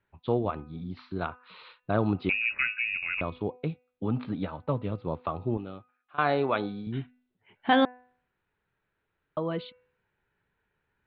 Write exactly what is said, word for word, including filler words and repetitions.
周婉仪医师啊，来我们节目聊说，哎，蚊子咬到底要怎么防护呢？嗨，婉仪。Hello， 我是